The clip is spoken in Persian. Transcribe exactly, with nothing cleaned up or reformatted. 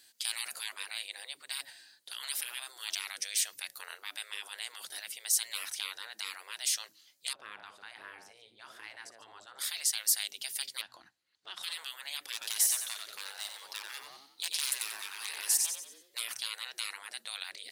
کنار کاربرای ایرانی بودن تا اون فقط به ماجراجوییشون فکر کنن و به موانع مختلفی مثل نقد کردن درآمدشون یا پرداخت‌های ارزی یا خرید از آمازون و خیلی سرویس‌های دیگه فکر نکنن. ما خودمون به عنوان یه پادکستر تولید کننده محتوا یکی از درآمدهای اصلی نقد کردن درآمد دلاریه.